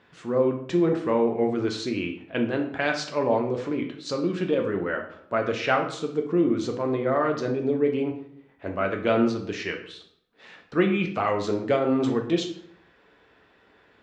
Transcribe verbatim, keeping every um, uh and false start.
rowed to and fro over the sea, and then passed along the fleet, saluted everywhere by the shouts of the crews upon the yards and in the rigging, and by the guns of the ships. Three thousand guns were dis